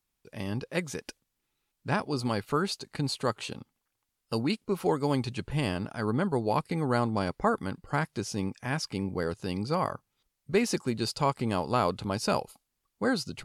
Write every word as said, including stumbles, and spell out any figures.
and exit. That was my first construction. A week before going to Japan, I remember walking around my apartment practicing asking where things are. Basically just talking out loud to myself. Where's the